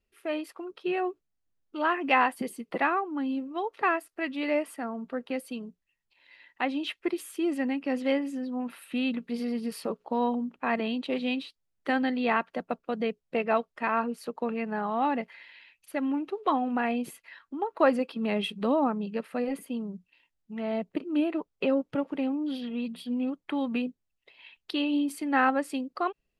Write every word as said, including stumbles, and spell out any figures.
fez com que eu largasse esse trauma e voltasse para a direção, porque assim, a gente precisa, né, que às vezes um filho precisa de socorro, um parente, a gente estando ali apta para poder pegar o carro e socorrer na hora, isso é muito bom, mas uma coisa que me ajudou, amiga, foi assim, eh, primeiro eu procurei uns vídeos no YouTube que ensinava assim como